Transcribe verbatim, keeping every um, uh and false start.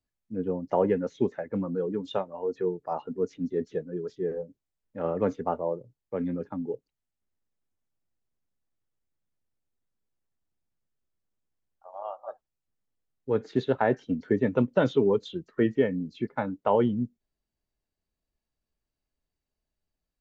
那种导演的素材根本没有用上，然后就把很多情节剪的有些呃乱七八糟的，不知道你有没有看过？我其实还挺推荐，但但是我只推荐你去看导演